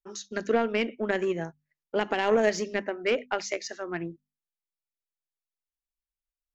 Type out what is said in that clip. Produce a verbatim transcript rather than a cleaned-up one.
Doncs, naturalment, una dida. La paraula designa també el sexe femení.